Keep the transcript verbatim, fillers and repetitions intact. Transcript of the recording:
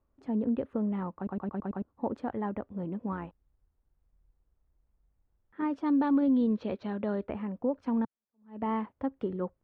cho những địa phương nào có, có, có, có, có hỗ trợ lao động người nước ngoài. hai trăm ba mươi nghìn trẻ chào đời tại Hàn Quốc trong năm hai không hai ba, thấp kỷ lục.